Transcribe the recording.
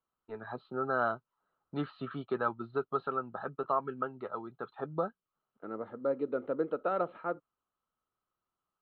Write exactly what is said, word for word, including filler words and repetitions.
يعني حاسس ان انا نفسي فيه كده، وبالذات مثلا بحب طعم المانجا أوي. انت بتحبها؟ انا بحبها جدا. طب انت تعرف حد